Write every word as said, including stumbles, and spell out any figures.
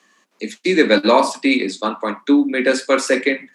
If the velocity is one point two meters per second,